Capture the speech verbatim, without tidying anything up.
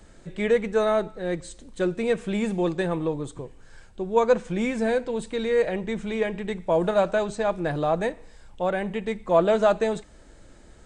कीड़े की तरह चलती हैं, फ्लीज बोलते हैं हम लोग उसको। तो वो अगर फ्लीज हैं तो उसके लिए एंटी फ्ली एंटी टिक पाउडर आता है, उससे आप नहला दें, और एंटी टिक कॉलर्स आते हैं।